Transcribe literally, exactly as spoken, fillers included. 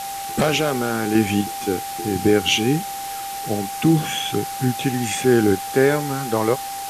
Benjamin Lévite et Berger ont tous utilisé le terme dans leur